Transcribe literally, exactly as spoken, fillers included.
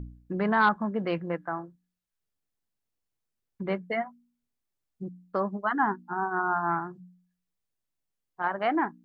बिना आंखों के देख लेता हूँ। देखते हैं। तो हुआ ना। हाँ। हार गए ना।